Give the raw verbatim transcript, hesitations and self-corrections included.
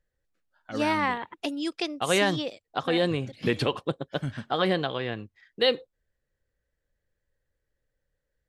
around yeah, it. And you can ako see yan. it. Ako yan eh. De joke. Ako yan, ako yan. Then,